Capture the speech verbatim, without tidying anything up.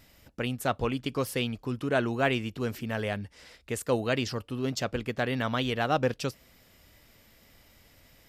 Printza politiko zein kultural ugari dituen finalean. Kezka ugari sortu duen txapelketaren amaiera da bertso